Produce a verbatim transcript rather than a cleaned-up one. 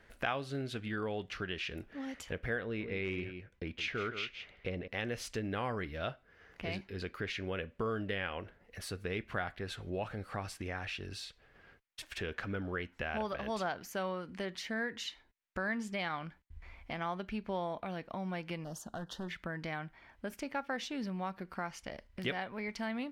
thousands of year old tradition. What? And apparently a, a church in Anastenaria okay. is, is a Christian one. It burned down. And so they practice walking across the ashes to commemorate that Hold, event. hold up. So the church burns down and all the people are like, oh my goodness, our church burned down. Let's take off our shoes and walk across it. Is yep. that what you're telling me?